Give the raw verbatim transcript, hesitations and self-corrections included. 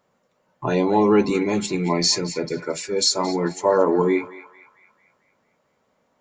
I am already imagining myself at a cafe somewhere far away.